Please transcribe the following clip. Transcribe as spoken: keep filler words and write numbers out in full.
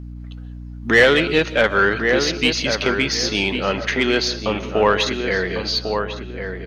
Rarely, if ever, this species can be seen on treeless, unforested areas.